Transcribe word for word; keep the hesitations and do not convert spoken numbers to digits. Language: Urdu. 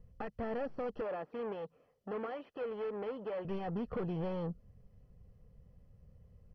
اٹھارہ سو چوراسی میں نمائش کے لیے نئی گیلریاں بھی کھولی گئیں۔